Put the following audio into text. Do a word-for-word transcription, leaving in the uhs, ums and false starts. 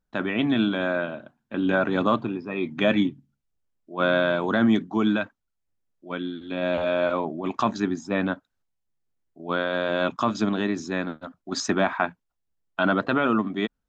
متابعين ال- الرياضات اللي زي الجري و- ورمي الجلة وال- والقفز بالزانة والقفز من غير الزانة والسباحة. أنا بتابع الأولمبياد